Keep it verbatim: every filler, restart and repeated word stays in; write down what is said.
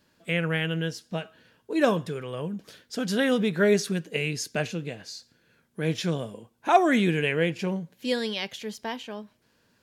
and randomness, but we don't do it alone. So today we'll be graced with a special guest, Rachel O. How are you today, Rachel? Feeling extra special.